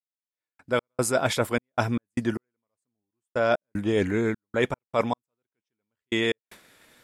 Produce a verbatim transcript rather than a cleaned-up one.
د غرض اشرف غني احمدي د لوړ مراسمو وروسته لومړی فرمان صادر کړ چې له مخې